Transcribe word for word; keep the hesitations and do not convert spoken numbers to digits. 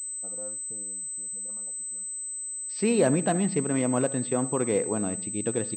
La verdad es que, que me llaman la atención. Sí, a mí también siempre me llamó la atención porque, bueno, de chiquito crecí